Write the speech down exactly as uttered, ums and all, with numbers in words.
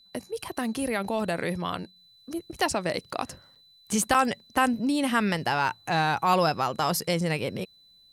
että mikä tämän kirjan kohderyhmä on? Mitä sä veikkaat? Siis tää on, tää on niin hämmentävä ö, aluevaltaus ensinnäkin. Niin